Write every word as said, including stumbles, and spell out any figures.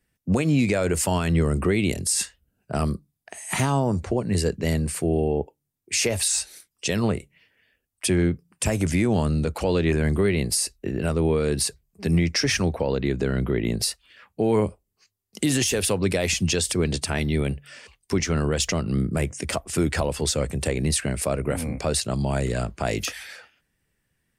When you go to find your ingredients, um, how important is it then for chefs generally to take a view on the quality of their ingredients? In other words, the nutritional quality of their ingredients? Or is a chef's obligation just to entertain you and put you in a restaurant and make the food colourful so I can take an Instagram photograph mm. and post it on my uh, page?